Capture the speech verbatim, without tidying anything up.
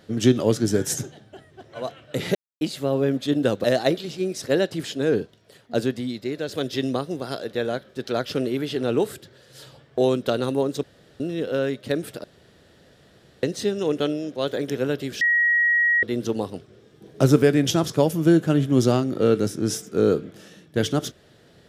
Im Gin ausgesetzt. Aber ich war beim Gin dabei. Äh, eigentlich ging es relativ schnell. Also die Idee, dass man Gin machen, war, der lag, das lag schon ewig in der Luft. Und dann haben wir uns so äh, gekämpft. Und dann war es eigentlich relativ schnell, den so machen. Also wer den Schnaps kaufen will, kann ich nur sagen, äh, das ist äh, der Schnaps